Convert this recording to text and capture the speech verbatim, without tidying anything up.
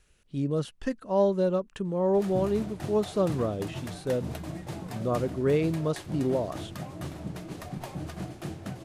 "He must pick all that up tomorrow morning before sunrise," she said. "Not a grain must be lost."